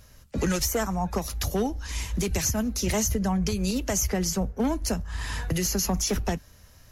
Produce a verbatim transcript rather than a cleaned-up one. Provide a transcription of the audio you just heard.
On observe encore trop des personnes qui restent dans le déni parce qu'elles ont honte de se sentir pas